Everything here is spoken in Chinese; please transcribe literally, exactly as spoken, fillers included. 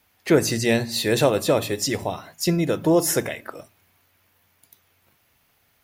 这期间学校的教学计划经历了多次改革。